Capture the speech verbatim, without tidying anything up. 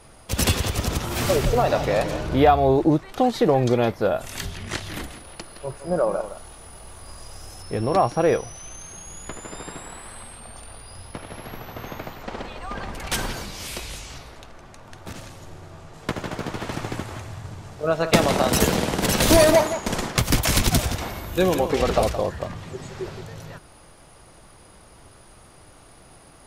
これいちまいだけ？いやもううっとうしいロングのやつ。もう詰めろ俺。いや野良あされよ。紫山さんでる。うわやばっ。全部持ってかれた。終わった終わった。